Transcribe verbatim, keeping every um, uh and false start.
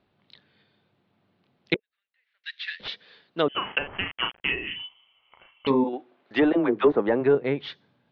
In the church, now to dealing with those of younger age,